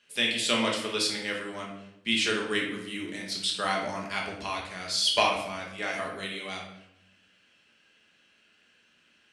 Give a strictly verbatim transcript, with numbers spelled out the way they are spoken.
Thank you so much for listening, everyone. Be sure to rate, review, and subscribe on Apple Podcasts, Spotify, the iHeartRadio app.